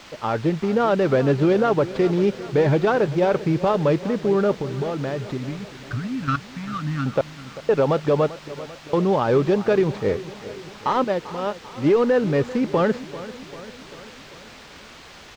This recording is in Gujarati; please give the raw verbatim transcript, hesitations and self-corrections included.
આર્જેન્ટિના અને વેનેઝુએલા વચ્ચેની બે હજાર અગિયાર ફીફા મૈત્રીપૂર્ણ ફૂટબોલ મેચ જેવી ઘણી રાષ્ટ્રીય અને આંતરરાષ્ટ્રીય રમતગમતનું આયોજન કર્યું છે. આ મેચમાં લિયોનેલ મેસી પણ